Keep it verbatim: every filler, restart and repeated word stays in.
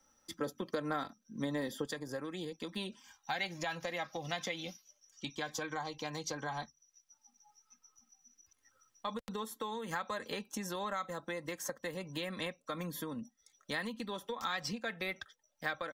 प्रस्तुत करना मैंने सोचा कि ज़रूरी है, क्योंकि हर एक जानकारी आपको होना चाहिए कि क्या चल रहा है क्या नहीं चल रहा है। अब दोस्तों यहाँ पर एक चीज़ और आप यहाँ पे देख सकते हैं, गेम ऐप कमिंग सून, यानी कि दोस्तों आज ही का डेट यहाँ पर